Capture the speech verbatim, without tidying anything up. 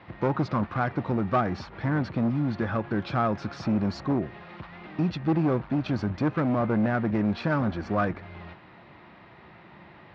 focused on practical advice parents can use to help their child succeed in school. Each video features a different mother navigating challenges like